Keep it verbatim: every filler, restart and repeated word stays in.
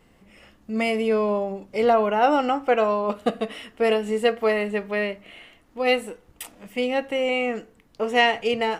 medio elaborado, ¿no? Pero, pero sí se puede, se puede. Pues, fíjate, o sea, y na-